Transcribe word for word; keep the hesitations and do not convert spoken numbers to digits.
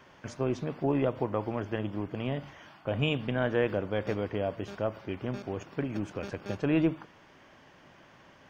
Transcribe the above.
तो इसमें कोई भी आपको डॉक्यूमेंट्स देने की जरूरत नहीं है, कहीं बिना जाए घर बैठे बैठे आप इसका पेटीएम पोस्टपेड यूज़ कर सकते हैं। चलिए जी